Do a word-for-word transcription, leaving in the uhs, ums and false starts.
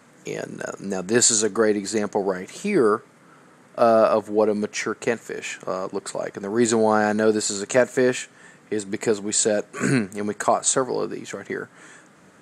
And uh, now this is a great example right here uh, of what a mature catfish uh, looks like. And the reason why I know this is a catfish is because we set and we caught several of these right here.